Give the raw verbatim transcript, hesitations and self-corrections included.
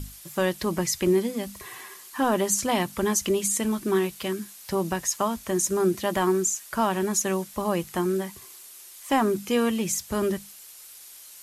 För tobaksspinneriet hördes släpornas gnissel mot marken, tobaksfatens muntra dans, kararnas rop och hojtande, femtio lispund